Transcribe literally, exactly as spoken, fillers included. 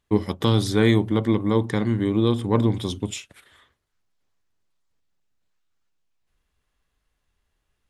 وحطها ازاي وبلا بلا بلا والكلام اللي بيقولوه دوت، وبرضه ما بتظبطش.